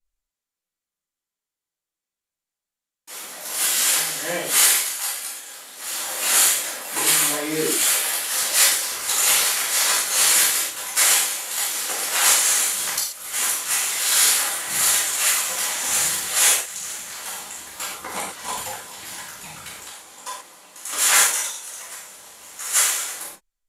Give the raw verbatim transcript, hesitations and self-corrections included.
Alright. My ears.